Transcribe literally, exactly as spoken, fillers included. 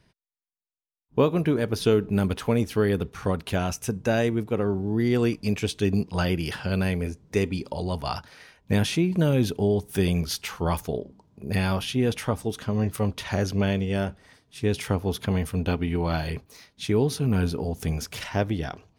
Welcome to episode number twenty-three of the podcast. Today we've got a really interesting lady. Her name is Debbie Oliver. Now she knows all things truffle. Now she has truffles coming from Tasmania. She has truffles coming from W A. She also knows all things caviar.